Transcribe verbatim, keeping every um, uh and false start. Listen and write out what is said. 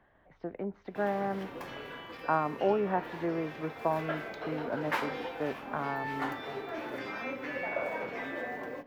of Instagram. Um, all you have to do is respond to a message that um,